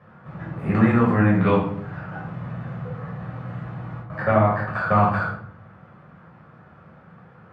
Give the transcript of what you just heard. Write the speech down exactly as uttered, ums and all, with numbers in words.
He'd lean over and he'd go, cock, cock.